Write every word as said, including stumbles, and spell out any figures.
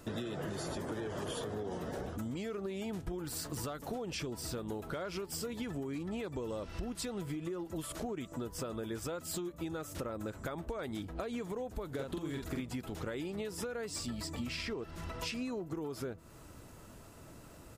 деятельности прежде всего. Мирный импульс закончился, но, кажется, его и не было. Путин велел ускорить национализацию иностранных компаний, а Европа готовит кредит Украине за российский счет. Чьи угрозы?